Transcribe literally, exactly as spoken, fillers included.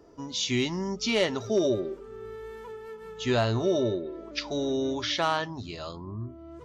寻见户，卷雾出山营。